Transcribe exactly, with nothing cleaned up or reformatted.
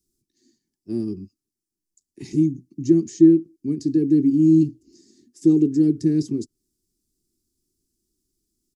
Um, he jumped ship, went to W W E, failed a drug test, went